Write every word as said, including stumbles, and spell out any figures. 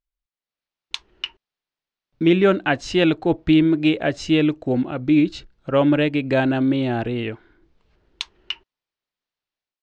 Milion achiel kopim gi achiel kuom abich romre gi gana mia ariyo.